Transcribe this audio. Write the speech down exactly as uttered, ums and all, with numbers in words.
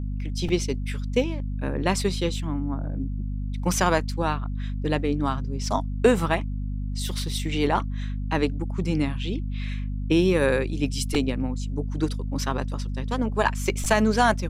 cultiver cette pureté, euh, l'association euh, du conservatoire de l'abeille noire d'Ouessant œuvrait sur ce sujet-là avec beaucoup d'énergie. Et euh, il existait également aussi beaucoup d'autres conservatoires sur le territoire. Donc voilà, c'est, ça nous a interrogés.